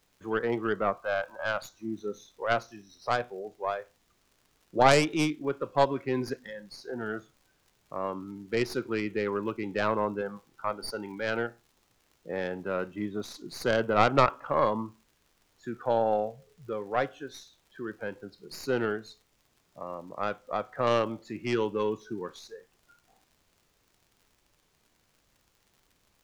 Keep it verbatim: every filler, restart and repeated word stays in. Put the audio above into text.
were angry about that and asked Jesus, or asked his disciples, why, why eat with the publicans and sinners? Um, basically, they were looking down on them in a condescending manner. And uh, Jesus said that I've not come to call the righteous to repentance, but sinners. Um, I've, I've come to heal those who are sick.